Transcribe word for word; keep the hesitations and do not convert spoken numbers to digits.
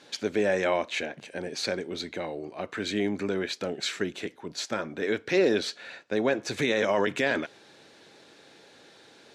the V A R check and it said it was a goal, I presumed Lewis Dunk's free kick would stand. It appears they went to V A R again.